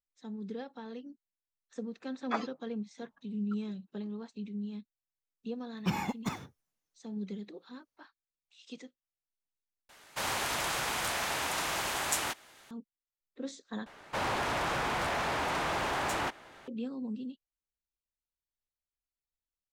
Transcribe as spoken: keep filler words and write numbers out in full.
Samudra paling sebutkan samudra paling besar di dunia, paling luas di dunia. Dia malah nanya gini, samudra itu apa? Gitu. Terus anak dia ngomong gini,